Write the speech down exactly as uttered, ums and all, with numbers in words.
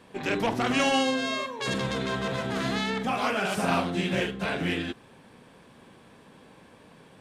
Des porte-avions, car la sardine est à l'huile.